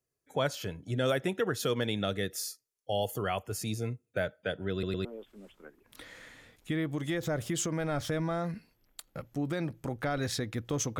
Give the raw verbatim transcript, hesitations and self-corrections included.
question. You know, I think there were so many nuggets all throughout the season that, that really, really... Κύριε Υπουργέ, θα αρχίσω με ένα θέμα που δεν προκάλεσε και τόσο